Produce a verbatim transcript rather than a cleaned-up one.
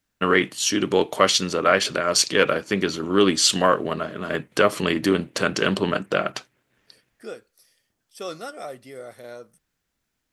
generate suitable questions that I should ask it, I think is a really smart one, and I definitely do intend to implement that. Good. So another idea I have